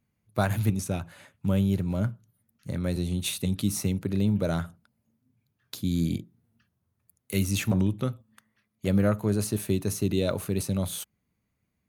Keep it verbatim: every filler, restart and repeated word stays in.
parabenizar mãe e irmã, eh, mas a gente tem que sempre lembrar que existe uma luta e a melhor coisa a ser feita seria oferecer nosso